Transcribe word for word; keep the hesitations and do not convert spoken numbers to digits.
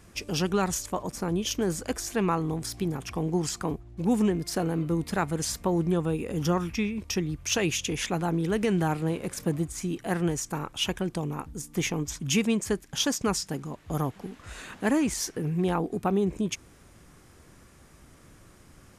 żeglarstwo oceaniczne z ekstremalną wspinaczką górską. Głównym celem był trawers z południowej Georgii, czyli przejście śladami legendarnej ekspedycji Ernesta Shackletona z tysiąc dziewięćset szesnastego roku. Rejs miał upamiętnić